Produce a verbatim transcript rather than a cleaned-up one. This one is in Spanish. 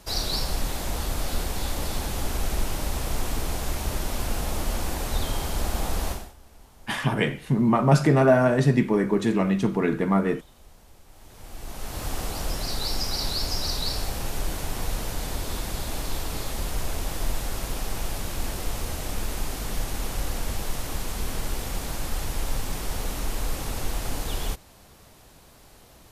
A ver, ma- más que nada ese tipo de coches lo han hecho por el tema de...